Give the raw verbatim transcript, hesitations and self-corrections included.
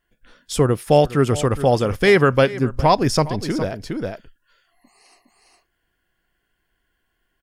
sort of falters sort of or sort of falls out of favor, but there's probably something to that. To that.